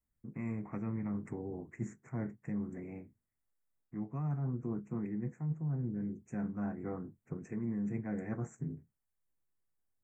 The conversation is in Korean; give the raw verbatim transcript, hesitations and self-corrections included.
의 과정이랑도 비슷하기 때문에 요가랑도 좀 일맥상통하는 면이 있지 않나 이런 좀 재밌는 생각을 해봤습니다.